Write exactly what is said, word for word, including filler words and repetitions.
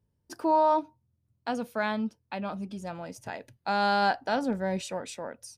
It's cool as a friend. I don't think he's Emily's type. Uh, those are very short shorts.